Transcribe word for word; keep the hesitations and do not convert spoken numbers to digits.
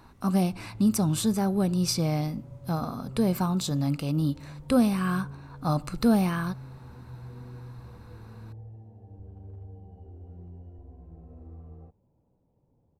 OK， 你总是在问一些呃，对方只能给你对啊，呃，不对啊。